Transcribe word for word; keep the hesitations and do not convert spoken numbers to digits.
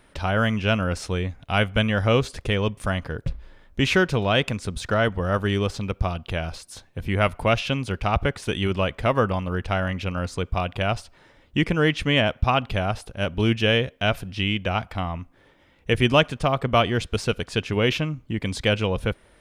Tiring Generously. I've been your host, Caleb Frankert. Be sure to like and subscribe wherever you listen to podcasts. If you have questions or topics that you would like covered on the Retiring Generously podcast, you can reach me at podcast at blue jay f g dot com. If you'd like to talk about your specific situation, you can schedule a fifteen